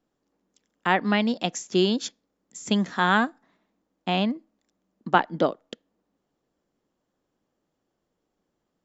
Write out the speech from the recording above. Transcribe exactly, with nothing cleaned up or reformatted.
Armani Exchange Singha and Bardot